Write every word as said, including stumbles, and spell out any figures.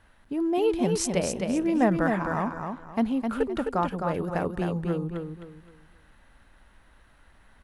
You made, you him, made stay. him stay, you remember, you remember how, how, and he and couldn't, he couldn't have got away without being rude. rude.